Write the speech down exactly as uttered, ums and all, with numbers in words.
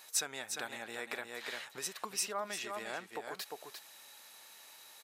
Cem je Daniel Jäger. Vizitku vysíláme živě, pokud... pokud